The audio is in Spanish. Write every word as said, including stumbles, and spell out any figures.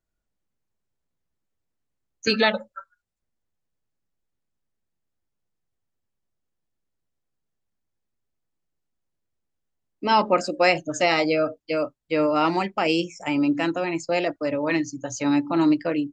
Sí, claro. No, por supuesto, o sea, yo, yo, yo amo el país, a mí me encanta Venezuela, pero bueno, en situación económica ahorita